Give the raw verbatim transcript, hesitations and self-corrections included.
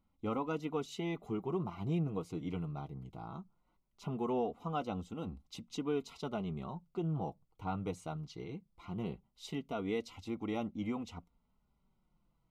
여러 가지 것이 골고루 많이 있는 것을 이루는 말입니다. 참고로 황하장수는 집집을 찾아다니며 끈목, 담배쌈지, 바늘, 실 따위에 자질구레한 일용 잡